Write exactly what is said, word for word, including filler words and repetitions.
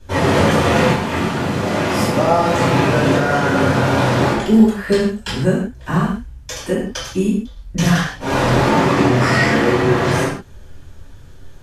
U, H, W, A, T, I, D A.